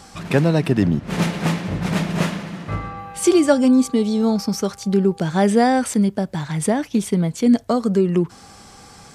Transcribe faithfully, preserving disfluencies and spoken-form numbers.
Canal Académie. Si les organismes vivants sont sortis de l'eau par hasard, ce n'est pas par hasard qu'ils se maintiennent hors de l'eau.